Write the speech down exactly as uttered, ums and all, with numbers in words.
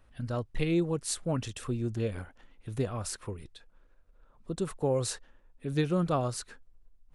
and I'll pay what's wanted for you there if they ask for it. But of course, if they don't ask,